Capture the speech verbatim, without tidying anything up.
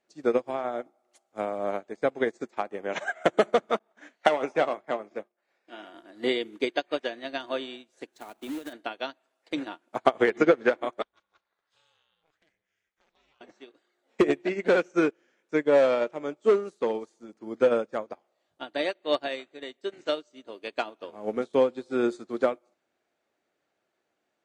记得的话，呃，等下不可以吃茶點沒有？開玩笑，開玩笑。啊，你唔記得嗰陣，一陣可以食茶點嗰陣，大家傾下。啊，對，這個比較好。玩笑。第一個是這個，他們遵守使徒的教導。啊，第一個係佢哋遵守使徒嘅教導。啊，我們說就是使徒教。